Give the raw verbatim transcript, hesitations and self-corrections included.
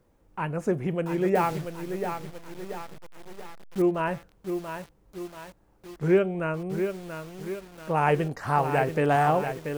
อ่านหนังสือพิมพ์วันนี้หรือยังวันนี้หรือยังวันนี้หรือยังรู้ไหมรู้ไหมรู้ไหมเรื่องนั้นเรื่องนั้นเรื่องกลายเป็นข่าวใหญ่ไปแล้ว